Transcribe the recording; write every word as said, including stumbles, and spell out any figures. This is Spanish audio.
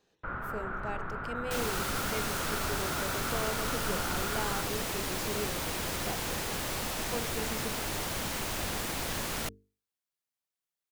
Fue un parto que me desestructuró un poco todo lo que yo hablaba y lo que yo soñaba conquistar, porque se